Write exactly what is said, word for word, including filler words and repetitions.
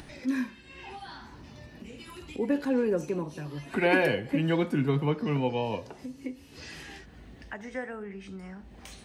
오백 칼로리 넘게 먹었다고. 그래, 그린 요거트를 그만큼을 먹어. 아주 잘 어울리시네요.